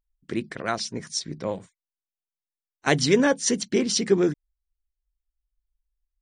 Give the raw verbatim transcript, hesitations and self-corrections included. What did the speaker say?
прекрасных цветов. А двенадцать персиковых